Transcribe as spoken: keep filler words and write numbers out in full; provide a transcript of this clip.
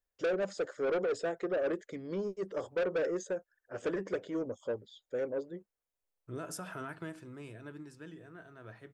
تلاقي نفسك في ربع ساعة كده قريت كمية أخبار بائسة قفلت لك يومك خالص. فاهم قصدي؟ لا صح، انا معاك مية في المية. انا بالنسبه لي انا انا بحب